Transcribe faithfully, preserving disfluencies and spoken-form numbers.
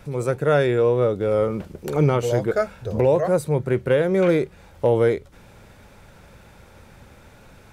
Za kraj ovog našeg bloka, bloka smo pripremili ovaj